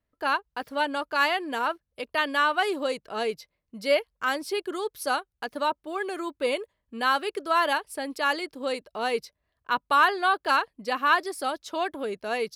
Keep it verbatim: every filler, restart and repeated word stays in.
नौका अथवा नौकायन नाव एकटा नावहि होइत अछि जे आंशिक रूपसँ अथवा पूर्णरूपेण नाविक द्वारा संचालित होइत अछि आ पाल नौका जहाजसँ छोट होइत अछि।